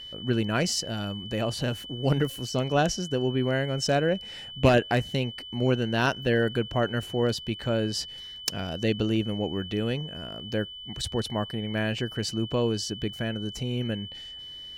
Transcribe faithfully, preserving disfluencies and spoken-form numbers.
really nice. Um, they also have wonderful sunglasses that we'll be wearing on Saturday. But I think more than that, they're a good partner for us because uh, they believe in what we're doing. Uh, their sports marketing manager, Chris Lupo, is a big fan of the team, and